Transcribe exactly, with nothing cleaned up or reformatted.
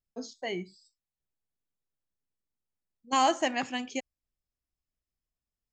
Ghostface. Nossa, é minha franquia.